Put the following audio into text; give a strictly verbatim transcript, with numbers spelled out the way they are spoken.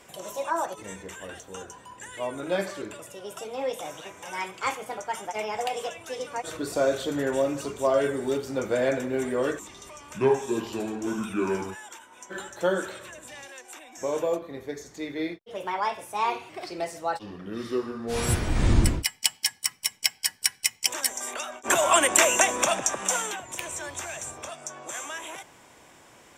T V's too old. Can't get parts for it. Call him the next week. This T V's too new, he says. And I'm asking simple questions. Is there any other way to get T V parts? Besides from your one supplier who lives in a van in New York? Nope, that's the only way to get him. Kirk. Bobo, can you fix the T V? Please, my wife is sad. She misses watching the news every morning. Go on a date. Hey.